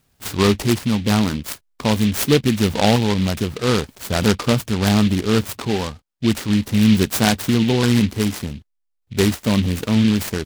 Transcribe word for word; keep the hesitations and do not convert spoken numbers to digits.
rotational balance, causing slippage of all or much of Earth's outer crust around the Earth's core, which retains its axial orientation. Based on his own research,